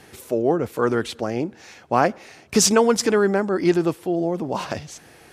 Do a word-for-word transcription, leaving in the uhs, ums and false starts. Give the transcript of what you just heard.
four to further explain. Why? Because no one's going to remember either the fool or the wise.